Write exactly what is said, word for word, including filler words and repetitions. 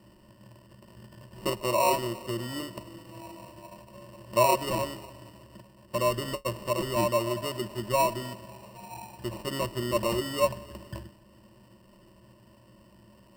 في القرآن الكريم رابعا الأدلة الشرعية على وجوب الحجاب في السنة النبوية